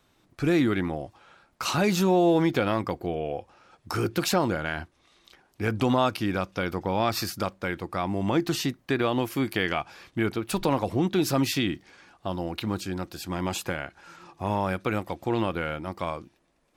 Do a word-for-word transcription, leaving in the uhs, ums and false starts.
プレイよりも会場を見てなんかこうグッときちゃうんだよね。レッドマーキーだったりとかオアシスだったりとか、もう毎年行ってるあの風景が見るとちょっとなんか本当に寂しいあの気持ちになってしまいまして、ああやっぱりなんかコロナでなんか